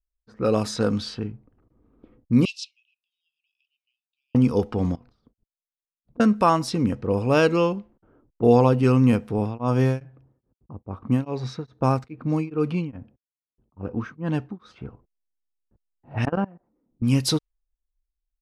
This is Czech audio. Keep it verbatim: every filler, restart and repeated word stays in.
Myslela jsem si. Nic ani o pomoc. Ten pán si mě prohlédl, pohladil mě po hlavě a pak mě dal zase zpátky k mojí rodině. Ale už mě nepustil. Hele, něco